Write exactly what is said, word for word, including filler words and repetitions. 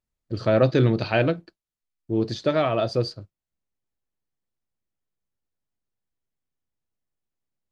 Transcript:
الخيارات اللي متاحة لك وتشتغل على أساسها.